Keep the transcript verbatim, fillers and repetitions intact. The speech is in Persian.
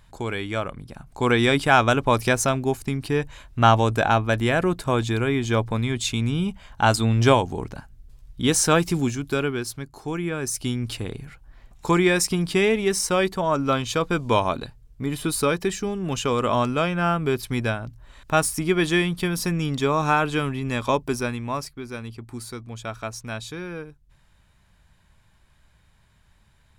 کره رو میگم. کره‌ای که اول پادکست هم گفتیم که مواد اولیه رو تاجرای ژاپنی و چینی از اونجا آوردن. یه سایتی وجود داره به اسم کوریا اسکین کیر. کوریا اسکین کیر یه سایت و آنلاین شاپ باحاله. میری تو سایتشون مشاوره آنلاین هم بهت میدن. پس دیگه به جای اینکه مثل نینجاها هر جا میری نقاب بزنی، ماسک بزنی که پوستت مشخص نشه،